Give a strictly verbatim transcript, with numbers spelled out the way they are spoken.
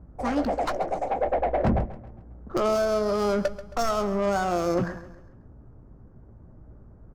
Side effects. Oh, oh, oh.